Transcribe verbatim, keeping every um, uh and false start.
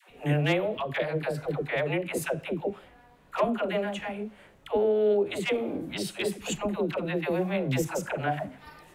निर्णयों और कह सकते कैबिनेट की शक्ति को कम कर देना चाहिए। तो इसे इस इस प्रश्नों के उत्तर देते हुए हमें डिस्कस करना है